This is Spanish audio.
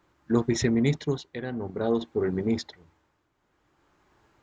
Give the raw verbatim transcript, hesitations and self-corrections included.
Los viceministros eran nombrados por el ministro.